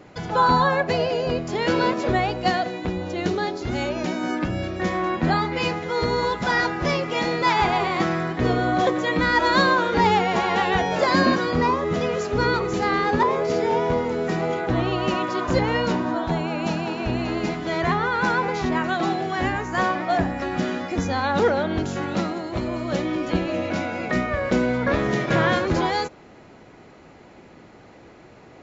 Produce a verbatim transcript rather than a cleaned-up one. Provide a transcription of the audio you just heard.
Barbie, too much makeup, too much hair. Don't be fooled by thinking that the looks are not all there. Don't let these false eyelashes lead you to believe that I'm shallow as I look, 'cause I run true and deep. I'm just